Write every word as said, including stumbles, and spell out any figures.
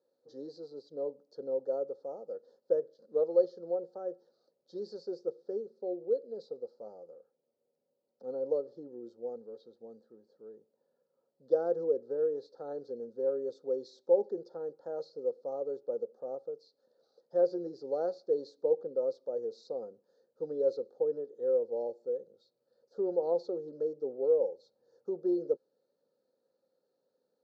Jesus is to know, to know God the Father. In fact, Revelation one five, Jesus is the faithful witness of the Father. And I love Hebrews one, verses one through three. God, who at various times and in various ways spoke in time past to the fathers by the prophets, has in these last days spoken to us by his Son, whom he has appointed heir of all things, through whom also he made the worlds, who being the